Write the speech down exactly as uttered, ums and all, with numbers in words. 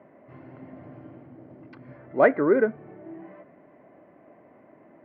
Like Garuda.